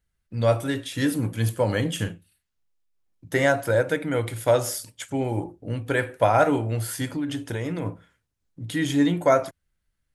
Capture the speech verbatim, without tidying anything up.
No atletismo, principalmente, tem atleta que, meu, que faz, tipo, um preparo, um ciclo de treino que gira em quatro.